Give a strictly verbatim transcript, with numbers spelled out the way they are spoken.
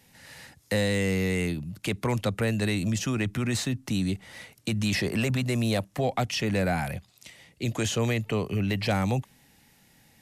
eh, che è pronto a prendere misure più restrittive e dice l'epidemia può accelerare. In questo momento leggiamo